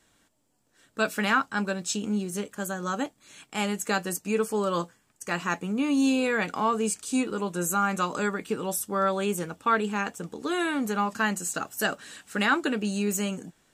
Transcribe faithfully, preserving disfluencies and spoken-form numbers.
But for now, I'm going to cheat and use it because I love it. And it's got this beautiful little, it's got Happy New Year and all these cute little designs all over it, cute little swirlies and the party hats and balloons and all kinds of stuff. So for now, I'm going to be using